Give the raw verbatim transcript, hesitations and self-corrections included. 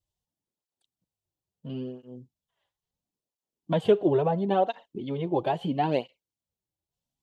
Ừm, Bài xưa cũ là bài như nào ta? Ví dụ như của ca sĩ nào vậy?